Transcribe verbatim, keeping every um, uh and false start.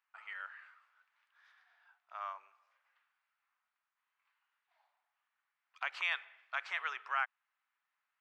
here. Um, I can't, I can't really brag.